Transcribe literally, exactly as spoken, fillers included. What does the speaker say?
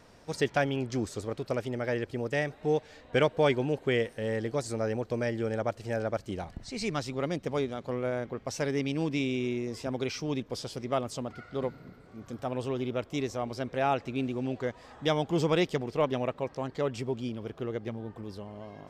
Forse il timing giusto, soprattutto alla fine magari del primo tempo, però poi comunque eh, le cose sono andate molto meglio nella parte finale della partita. Sì, sì, ma sicuramente poi col, col passare dei minuti siamo cresciuti, il possesso di palla, insomma loro tentavano solo di ripartire, stavamo sempre alti, quindi comunque abbiamo concluso parecchio, purtroppo abbiamo raccolto anche oggi pochino per quello che abbiamo concluso.